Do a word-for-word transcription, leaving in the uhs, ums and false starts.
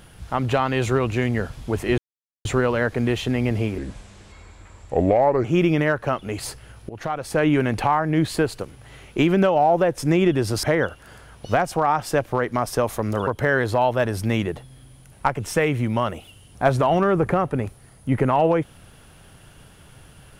I'm John Israel Junior with Israel Air Conditioning and Heating. A lot of heating and air companies will try to sell you an entire new system, even though all that's needed is a repair. Well, that's where I separate myself from the repair is all that is needed. I can save you money. As the owner of the company, you can always